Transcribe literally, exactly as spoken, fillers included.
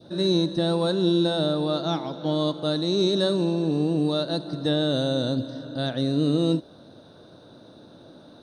الذي تولى وأعطى قليلا وأكدى أعند